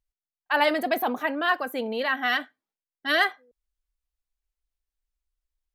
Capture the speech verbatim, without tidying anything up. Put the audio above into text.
อะไรมันจะไปสำคัญมากกว่าสิ่งนี้ล่ะฮะฮะ